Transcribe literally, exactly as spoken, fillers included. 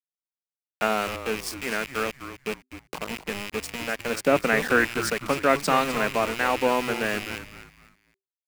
Because, um, you know, I grew up with punk and listening to that kind of stuff, and I heard this, like, punk rock song, and then I bought an album, and then